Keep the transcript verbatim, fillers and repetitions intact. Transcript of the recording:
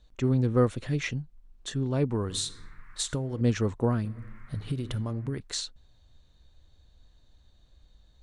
During the verification, two labourers stole a measure of grain and hid it among bricks.